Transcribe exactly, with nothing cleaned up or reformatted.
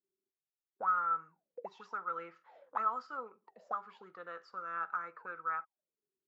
Um, it's just a relief. I also selfishly did it so that I could wrap